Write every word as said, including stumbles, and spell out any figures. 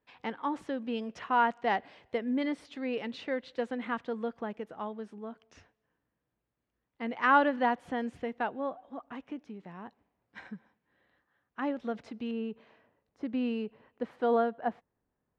And also being taught that, that ministry and church doesn't have to look like it's always looked. And out of that sense, they thought, well, well, I could do that. I would love to be to be the Philip of